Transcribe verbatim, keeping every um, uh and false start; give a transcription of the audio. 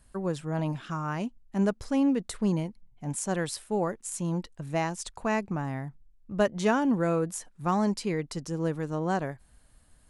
was running high, and the plain between it and Sutter's Fort seemed a vast quagmire. But John Rhodes volunteered to deliver the letter.